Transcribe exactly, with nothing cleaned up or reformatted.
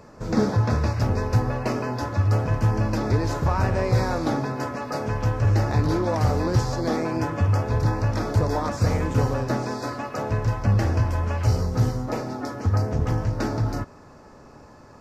It is five A M and you are listening to Los Angeles.